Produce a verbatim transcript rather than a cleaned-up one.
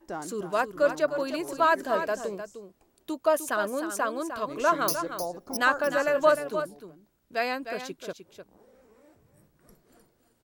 सुरवात करचे पयलींच वाद घालता तूं. तुका सांगून सांगून थकलों हांव. नाका जाल्यार वच तूं. व्यायाम प्रशिक्षक